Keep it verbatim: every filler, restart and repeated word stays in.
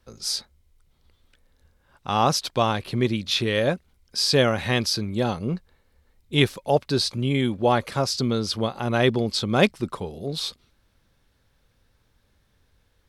Asked by Committee Chair Sarah Hanson-Young if Optus knew why customers were unable to make the calls,